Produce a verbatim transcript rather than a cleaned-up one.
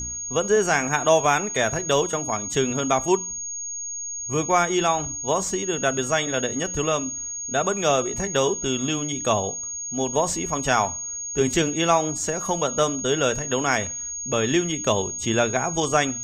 vẫn dễ dàng hạ đo ván kẻ thách đấu trong khoảng chừng hơn ba phút. Vừa qua Y Long, võ sĩ được đặt biệt danh là đệ nhất Thiếu Lâm, đã bất ngờ bị thách đấu từ Lưu Nhị Cẩu, một võ sĩ phong trào. Tưởng chừng Y Long sẽ không bận tâm tới lời thách đấu này, bởi Lưu Nhị Cẩu chỉ là gã vô danh